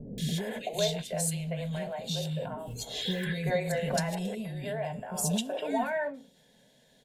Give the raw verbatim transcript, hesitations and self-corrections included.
with anything in my language. Um, very, very glad to meet you here, and um, warm